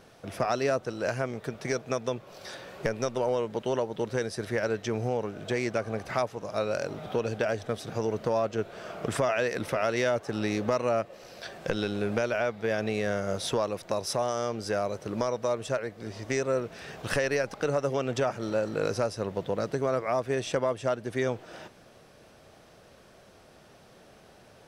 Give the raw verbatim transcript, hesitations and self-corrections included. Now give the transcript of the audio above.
الفعاليات الأهم كنت تقدر تنظم يعني تنظم أول بطولة وبطولتين يصير فيها عدد جمهور جيد، لكن انك تحافظ على البطولة إحدى عشر نفس الحضور والتواجد. والفعاليات اللي برا الملعب يعني سواء افطار صائم، زيارة المرضى، المشاريع الكثيرة الخيرية، أعتقد هذا هو النجاح الأساسي للبطولة. يعطيكم الف عافية، الشباب شاركوا فيهم.